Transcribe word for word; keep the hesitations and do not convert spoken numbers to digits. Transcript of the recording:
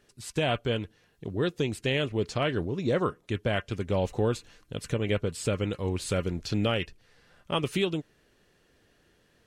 step. And where things stand with Tiger, will he ever get back to the golf course? That's coming up at seven oh seven tonight. On the field,